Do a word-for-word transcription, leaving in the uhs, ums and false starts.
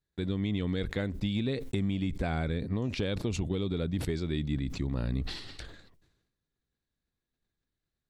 predominio mercantile e militare, non certo su quello della difesa dei diritti umani.